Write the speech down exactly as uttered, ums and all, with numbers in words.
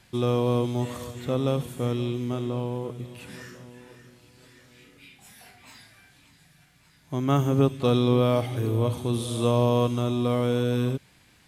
مختلف الملائكة ومهبط الوحي وخزان العلم